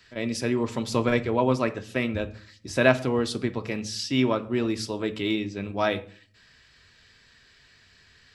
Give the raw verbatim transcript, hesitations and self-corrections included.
And you said you were from Slovakia. What was like the thing that you said afterwards so people can see what really Slovakia is and why